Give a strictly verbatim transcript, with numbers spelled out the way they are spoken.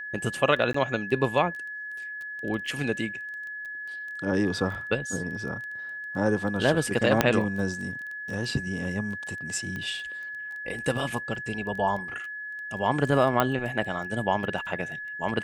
انت تتفرج علينا واحنا بندب في بعض وتشوف النتيجه. ايوه صح. بس. ايوه صح. عارف انا لا الشخص بس اللي كانت كان ايام عندي من حلوه. الناس دي. يا عيشة دي ايام ما بتتنسيش. انت بقى فكرتني بابو عمرو. ابو عمرو ده بقى معلم، احنا كان عندنا ابو عمرو ده حاجه ثانيه. ابو عمرو